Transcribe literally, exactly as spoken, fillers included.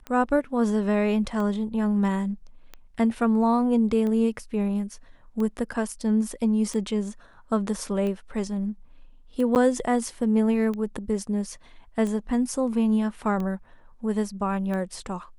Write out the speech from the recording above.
Robert was a very intelligent young man, and from long and daily experience with the customs and usages of the slave prison, he was as familiar with the business as a Pennsylvania farmer with his barnyard stock.